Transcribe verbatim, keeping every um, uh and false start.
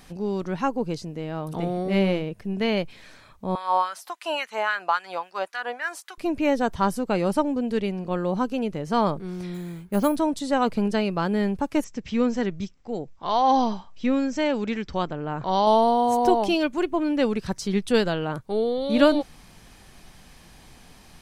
연구를 하고 계신데요. 네, 네. 근데 어, 스토킹에 대한 많은 연구에 따르면 스토킹 피해자 다수가 여성분들인 걸로 확인이 돼서 음. 여성 청취자가 굉장히 많은 팟캐스트 비욘세를 믿고 어. 비욘세 우리를 도와달라. 어. 스토킹을 뿌리 뽑는데 우리 같이 일조해달라. 오. 이런